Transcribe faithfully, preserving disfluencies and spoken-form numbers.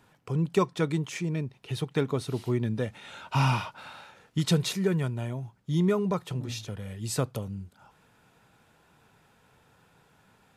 본격적인 추이는 계속될 것으로 보이는데 아 이천칠 년이었나요? 이명박 정부 시절에 있었던